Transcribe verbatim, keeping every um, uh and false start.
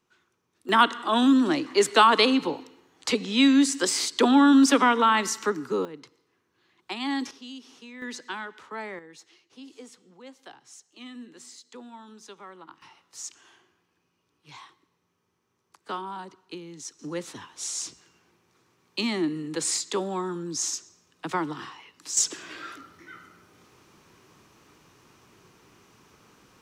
Not only is God able to use the storms of our lives for good, and he hears our prayers, he is with us in the storms of our lives. Yeah, God is with us in the storms of our lives.